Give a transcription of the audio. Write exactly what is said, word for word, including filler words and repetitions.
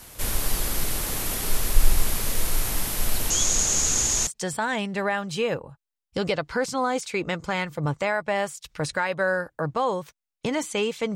Designed around you. You'll get a personalized treatment plan from a therapist, prescriber, or both in a safe and